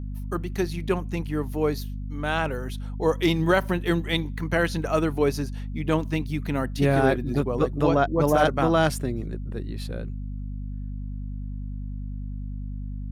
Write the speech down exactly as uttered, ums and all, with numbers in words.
or because you don't think your voice matters, or in reference in, in comparison to other voices, you don't think you can articulate yeah, it as the, well? Like the, what, la- what's the, la- that about? The last thing that you said.